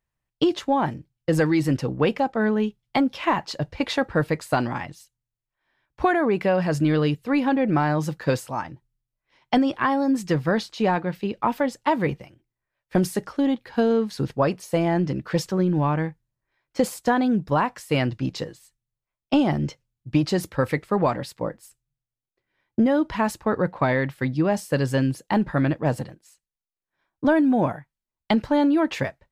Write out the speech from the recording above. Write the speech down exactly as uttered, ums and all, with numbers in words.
Each one is a reason to wake up early and catch a picture-perfect sunrise. Puerto Rico has nearly three hundred miles of coastline, and the island's diverse geography offers everything from secluded coves with white sand and crystalline water to stunning black sand beaches and beaches perfect for water sports. No passport required for U S citizens and permanent residents. Learn more and plan your trip